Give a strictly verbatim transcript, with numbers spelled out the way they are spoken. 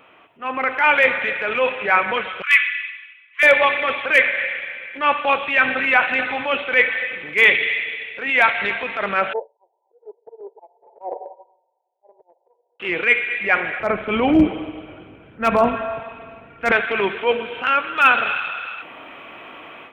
Nomor kalih diteluk ya musyrik. Eh wong musyrik. Napa tiyang riya niku musyrik? Nggih. Riya niku termasuk syirik yang terselu napa? Terselubung samar.